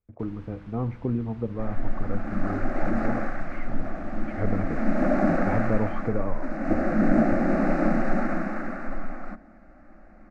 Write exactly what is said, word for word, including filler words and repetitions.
كل مثلا انما مش كل يوم هفضل بقى افكر ارسم بقى ومش عارف ايه، لا مش مش بحب انا كده. بحب اروح كده اه